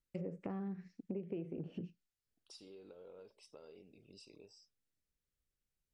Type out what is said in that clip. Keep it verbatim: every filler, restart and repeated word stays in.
Eso está difícil. Sí, la verdad es que estaba bien difíciles.